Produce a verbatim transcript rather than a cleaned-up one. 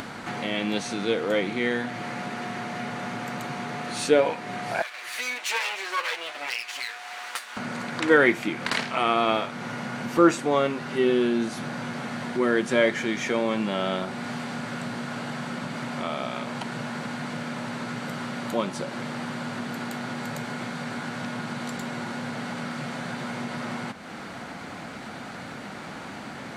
And this is it right here. So, I have a few changes that I need to make here. Very few. Uh, first one is where it's actually showing the... Uh, one second.